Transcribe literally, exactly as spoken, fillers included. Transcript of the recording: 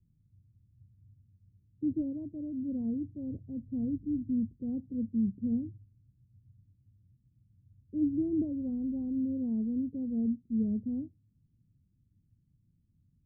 दशहरा पर्व बुराई पर अच्छाई की जीत का प्रतीक है। इस दिन भगवान राम ने रावण का वध किया था।